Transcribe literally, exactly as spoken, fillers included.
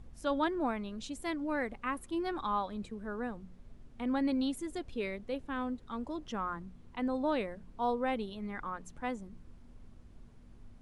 So one morning she sent word asking them all into her room, and when the nieces appeared they found Uncle John and the lawyer already in their aunt's presence.